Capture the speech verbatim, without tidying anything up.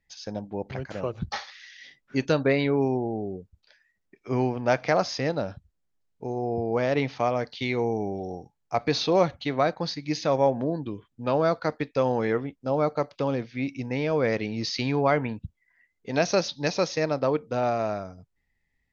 Essa cena é boa pra Muito caramba. Foda. E também o, o... Naquela cena, o Eren fala que o... a pessoa que vai conseguir salvar o mundo não é o Capitão Irving, não é o Capitão Levi e nem é o Eren, e sim o Armin. E nessa, nessa cena da, da,